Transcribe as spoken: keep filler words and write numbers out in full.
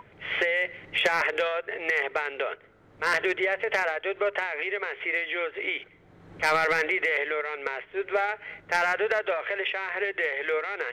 سه. شهداد نهبندان. محدودیت تردد با تغییر مسیر جزئی. کمربندی دهلوران مسدود و تردد در داخل شهر دهلوران